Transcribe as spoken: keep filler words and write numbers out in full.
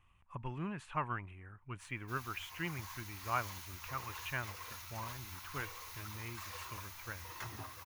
A balloonist hovering here would see the river streaming through these islands in countless channels that wind and twist in a maze of silver thread.